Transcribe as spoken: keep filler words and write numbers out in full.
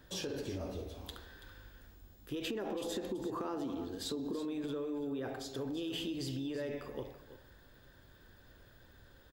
Prostředky na toto. Většina prostředků pochází ze soukromých zdrojů, jak z drobnějších sbírek od